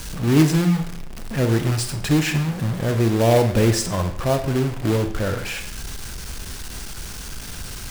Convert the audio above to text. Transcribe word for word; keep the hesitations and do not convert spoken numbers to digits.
reason, every institution, and every law based on property will perish.